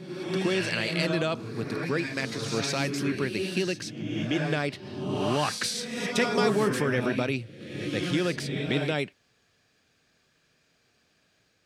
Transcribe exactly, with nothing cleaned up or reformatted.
quiz, and I ended up with the great mattress for a side sleeper, the Helix Midnight Luxe. Take my word for it, everybody. The Helix Midnight